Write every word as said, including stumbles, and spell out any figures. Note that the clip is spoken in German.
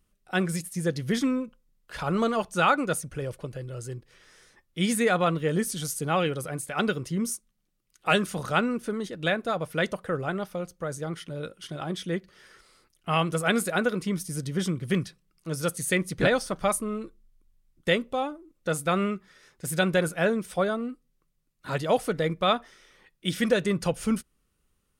angesichts dieser Division kann man auch sagen, dass sie Playoff-Contender sind. Ich sehe aber ein realistisches Szenario, dass eins der anderen Teams, allen voran für mich Atlanta, aber vielleicht auch Carolina, falls Bryce Young schnell, schnell einschlägt, ähm, dass eines der anderen Teams diese Division gewinnt. Also, dass die Saints die Playoffs ja. verpassen, denkbar. Dass, dann, dass sie dann Dennis Allen feuern, halte ich auch für denkbar. Ich finde halt den Top fünf